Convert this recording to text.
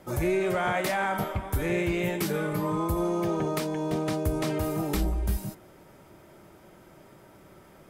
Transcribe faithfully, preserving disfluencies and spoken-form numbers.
Well, here I am playing the role.